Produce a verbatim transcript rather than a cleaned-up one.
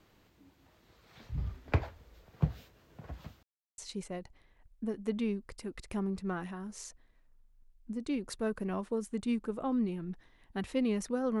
She said, that the Duke took to coming to my house. The Duke spoken of was the Duke of Omnium, and Phineas well